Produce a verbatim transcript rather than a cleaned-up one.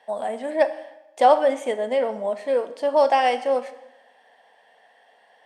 我来就是脚本写的那种模式，最后大概就是